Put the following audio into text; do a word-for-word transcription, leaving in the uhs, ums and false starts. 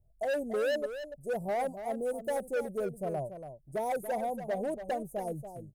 एहि लेल जे हम अमेरिका चलि गेल छलहुँ, जाहि से हम बहुत तमसायल छी।